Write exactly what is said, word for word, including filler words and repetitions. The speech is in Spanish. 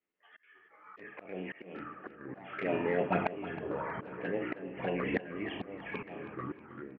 Esta religión, que al neopaganismo pertenece al tradicionalismo occidental,